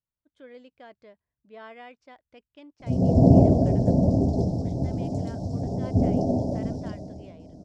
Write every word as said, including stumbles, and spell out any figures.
ചുഴലിക്കാറ്റ് വ്യാഴാഴ്ച തെക്കൻ ചൈനീസ് തീരം കടന്നപ്പോൾ ഉഷ്ണമേഖലാ കൊടുങ്കാറ്റായി തരംതാഴ്ത്തുകയായിരുന്നു.